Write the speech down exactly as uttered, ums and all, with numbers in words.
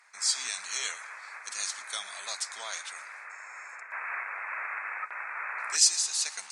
See, and here it has become a lot quieter. This is the second